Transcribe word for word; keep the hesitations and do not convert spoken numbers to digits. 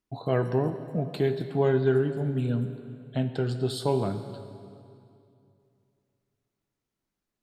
Harbor, located where the River Meon enters the Solent.